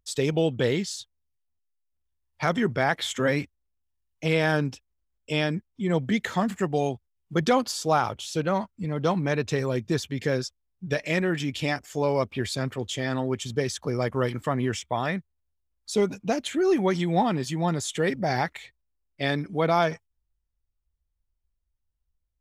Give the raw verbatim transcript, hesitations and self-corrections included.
stable base, have your back straight, and, and, you know, be comfortable, but don't slouch. So don't, you know, don't meditate like this, because the energy can't flow up your central channel, which is basically like right in front of your spine. So th that's really what you want, is you want a straight back. And what I,